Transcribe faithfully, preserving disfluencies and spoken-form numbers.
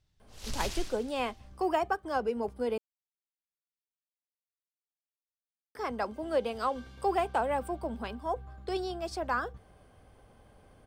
Điện thoại trước cửa nhà, cô gái bất ngờ bị một người đàn hành động của người đàn ông, cô gái tỏ ra vô cùng hoảng hốt. Tuy nhiên ngay sau đó,